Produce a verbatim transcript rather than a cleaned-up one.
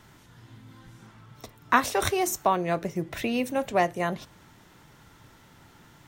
Allwch chi esbonio beth yw prif nodweddion